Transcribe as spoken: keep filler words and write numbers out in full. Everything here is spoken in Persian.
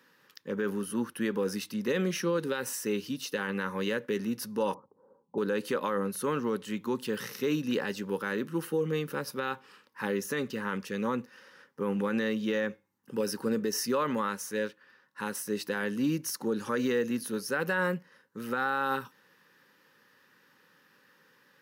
به وضوح توی بازیش دیده میشد و سه هیچ در نهایت به لیدز باخت. گلایی که آرونسون، رودریگو که خیلی عجیب و غریب رو فرم این فصل و هریسن که همچنان به عنوان یه بازیکن بسیار موثر هستش در لیدز، گل‌های لیدز رو زدن و